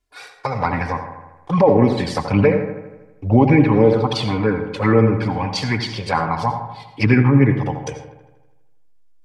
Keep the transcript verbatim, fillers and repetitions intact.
항상 만약에서 한 번 오를 수도 있어. 근데 모든 경우에서 합치면은 결론은 그 원칙을 지키지 않아서 잃을 확률이 더 높대.